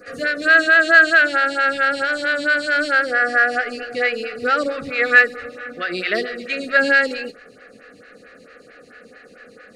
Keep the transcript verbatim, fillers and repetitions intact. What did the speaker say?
كيف رفعت وإلى الجبال